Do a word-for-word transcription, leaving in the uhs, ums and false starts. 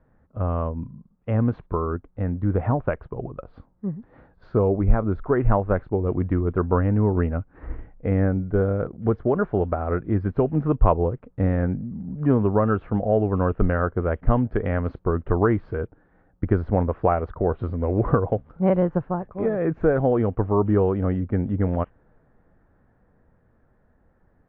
um, Amherstburg and do the Health Expo with us. Mm-hmm. So we have this great Health Expo that we do at their brand new arena. And uh, what's wonderful about it is it's open to the public, and you know the runners from all over North America that come to Amherstburg to race it, because it's one of the flattest courses in the world. It is a flat course. Yeah, it's that whole you know proverbial you know you can you can watch.